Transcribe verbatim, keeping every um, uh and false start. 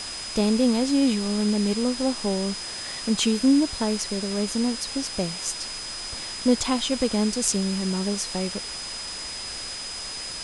Standing as usual in the middle of the hall, and choosing the place where the resonance was best, Natasha began to sing her mother's favourite